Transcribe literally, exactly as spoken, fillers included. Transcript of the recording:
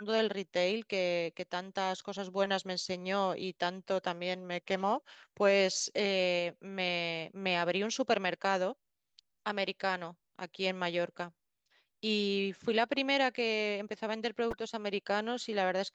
mundo del retail que, que tantas cosas buenas me enseñó y tanto también me quemó, pues eh, me, me abrí un supermercado americano aquí en Mallorca. Y fui la primera que empezó a vender productos americanos y la verdad es